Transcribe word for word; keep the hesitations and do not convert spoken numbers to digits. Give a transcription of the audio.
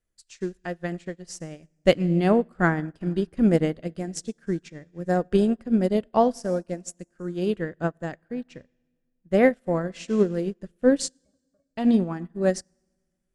truth, I venture to say that no crime can be committed against a creature without being committed also against the creator of that creature. Therefore, surely, the first anyone who has